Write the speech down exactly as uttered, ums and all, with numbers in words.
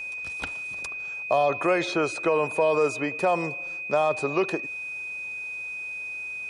Our gracious God and Father, as we come now to look at